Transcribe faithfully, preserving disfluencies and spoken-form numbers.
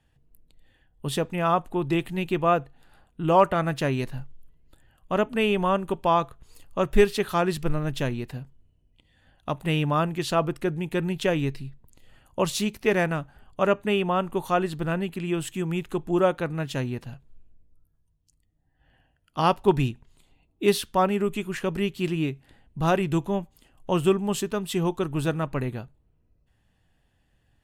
اسے اپنے آپ کو دیکھنے کے بعد لوٹ آنا چاہیے تھا اور اپنے ایمان کو پاک اور پھر سے خالص بنانا چاہیے تھا. اپنے ایمان کی ثابت قدمی کرنی چاہیے تھی اور سیکھتے رہنا اور اپنے ایمان کو خالص بنانے کے لیے اس کی امید کو پورا کرنا چاہیے تھا. آپ کو بھی اس پانی روکی خوشخبری کے لیے بھاری دکھوں اور ظلم و ستم سے ہو کر گزرنا پڑے گا.